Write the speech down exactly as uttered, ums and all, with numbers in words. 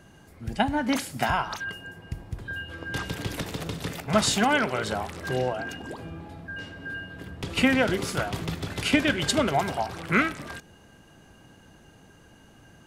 無駄なですだ。お前知らないのかよ、じゃあ。おい ケーディーアール いくつだよ。 ケーディーアールいち 万でもあんのか。ん